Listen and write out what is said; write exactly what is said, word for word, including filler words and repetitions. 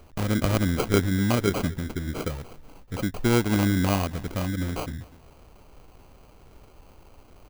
Adam Adam heard his mother thinking to himself, as he stood and nodded at the combination.